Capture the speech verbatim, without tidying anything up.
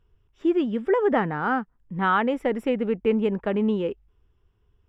இது இவ்வளவுதானா? நானே சரி செய்து விட்டேன் என் கணினியை.